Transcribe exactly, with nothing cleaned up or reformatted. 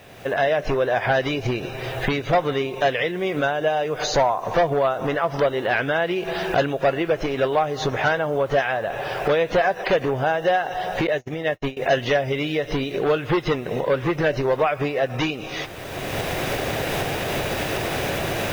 الآيات والأحاديث في فضل العلم ما لا يحصى، فهو من أفضل الأعمال المقربة إلى الله سبحانه وتعالى. ويتأكد هذا في أزمنة الجاهلية والفتن والفتنة وضعف الدين.